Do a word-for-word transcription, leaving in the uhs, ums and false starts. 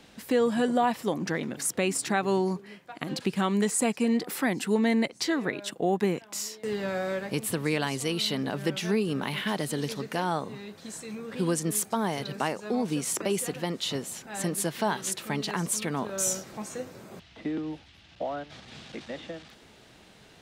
fulfill her lifelong dream of space travel and become the second French woman to reach orbit. It's the realization of the dream I had as a little girl, who was inspired by all these space adventures since the first French astronauts. Two, one, ignition.